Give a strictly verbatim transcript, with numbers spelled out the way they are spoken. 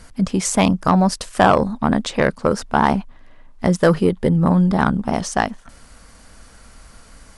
and he sank, almost fell, on a chair close by, as though he had been mown down by a scythe.